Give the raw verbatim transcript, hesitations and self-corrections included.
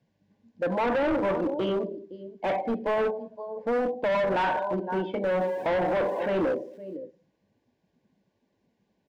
The model will be aimed at people who tour large recreational or work trailers.